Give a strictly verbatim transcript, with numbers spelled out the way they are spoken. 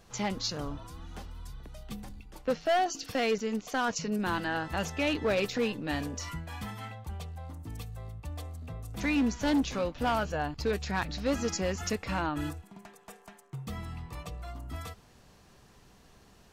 potential. The first phase in certain manner, as gateway treatment. Dream Central Plaza, to attract visitors to come.